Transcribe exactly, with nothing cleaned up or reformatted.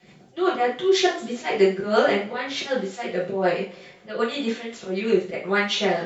No, there are two shells beside the girl and one shell beside the boy. The only difference for you is that one shell.